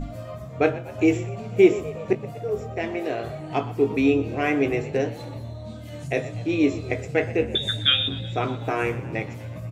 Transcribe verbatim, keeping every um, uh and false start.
But is his physical stamina up to being Prime Minister, as he is expected to come sometime next